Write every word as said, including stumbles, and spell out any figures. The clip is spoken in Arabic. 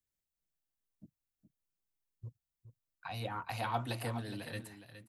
هي هي عبلة كامل اللي قالتها.